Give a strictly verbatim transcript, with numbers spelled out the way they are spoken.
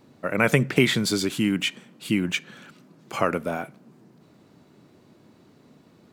And I think patience is a huge, huge part of that.